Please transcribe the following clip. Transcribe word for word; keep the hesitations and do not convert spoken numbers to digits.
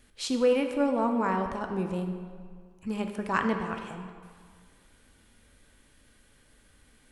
She waited for a long while without moving, and had forgotten about him.